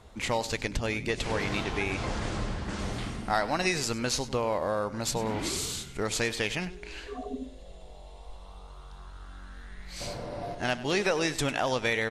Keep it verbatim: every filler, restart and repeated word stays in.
control stick until you get to where you need to be. Alright, one of these is a missile door or missile or save station. And I believe that leads to an elevator.